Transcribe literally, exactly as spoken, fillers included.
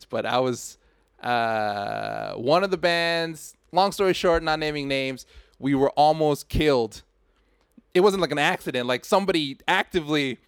but I was uh, one of the bands. Long story short, not naming names, we were almost killed. It wasn't like an accident. Like somebody actively